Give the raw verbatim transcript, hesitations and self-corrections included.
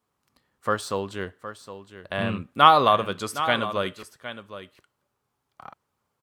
First Soldier. First Soldier. Um, mm. Not a lot um, of it, just kind of like, just kind of like,